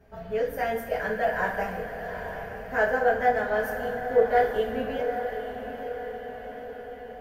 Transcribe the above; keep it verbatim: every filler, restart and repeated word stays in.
Health science के अंदर आता है। खाजा बंदा नवाज की total M B B S